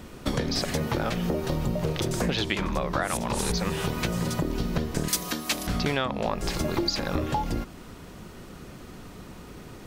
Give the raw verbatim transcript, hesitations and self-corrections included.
Wait a second though. Let's just beat him over, I don't want to lose him. Do not want to lose him.